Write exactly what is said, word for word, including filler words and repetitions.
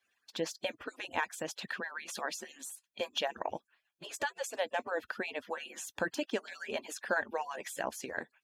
just improving access to career resources in general. He's done this in a number of creative ways, particularly in his current role at Excelsior.